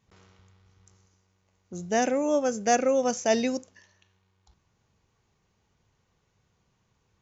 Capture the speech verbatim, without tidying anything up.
здорово здорово салют